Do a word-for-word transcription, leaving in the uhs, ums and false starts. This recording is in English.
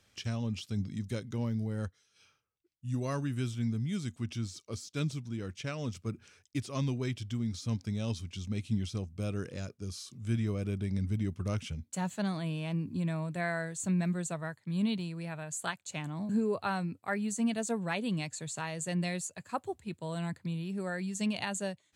challenge thing that you've got going where you are revisiting the music, which is ostensibly our challenge, but it's on the way to doing something else, which is making yourself better at this video editing and video production. Definitely. And, you know, there are some members of our community, we have a Slack channel, who um, are using it as a writing exercise. And there's a couple people in our community who are using it as a